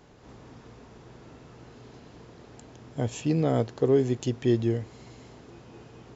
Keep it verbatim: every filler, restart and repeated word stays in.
афина открой википедию